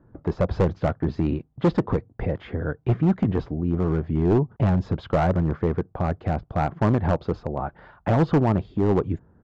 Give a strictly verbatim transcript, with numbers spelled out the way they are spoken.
This episode is Doctor Z. Just a quick pitch here. If you can just leave a review and subscribe on your favorite podcast platform, it helps us a lot. I also want to hear what you